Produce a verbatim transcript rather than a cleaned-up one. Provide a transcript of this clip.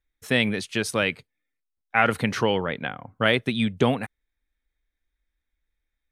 thing that's just like out of control right now, right? That you don't